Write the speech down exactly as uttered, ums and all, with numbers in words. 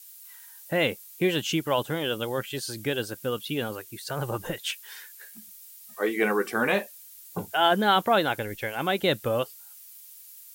hey, here's a cheaper alternative that works just as good as a Philips Hue. And I was like, you son of a bitch. Are you going to return it? Uh, no, I'm probably not going to return it. I might get both.